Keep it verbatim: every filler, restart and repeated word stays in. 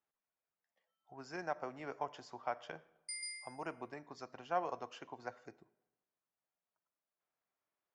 "Łzy napełniły oczy słuchaczy, a mury budynku zadrżały od okrzyków zachwytu."